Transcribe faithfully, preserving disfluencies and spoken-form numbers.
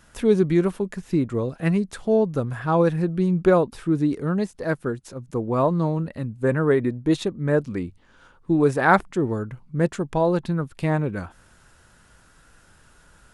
through the beautiful cathedral, and he told them how it had been built through the earnest efforts of the well-known and venerated Bishop Medley, who was afterward Metropolitan of Canada.